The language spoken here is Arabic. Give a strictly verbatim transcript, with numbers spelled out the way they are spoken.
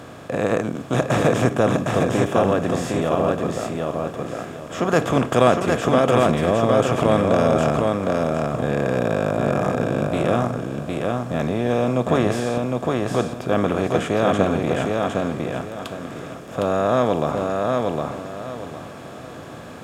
فوائد السيارات والسيارات شو بدك تكون قراءتي شو قراني شكرا شكرا البيئة البيئة يعني انه كويس انه كويس قد اعملوا هيك اشياء عشان البيئة عشان البيئة فوالله والله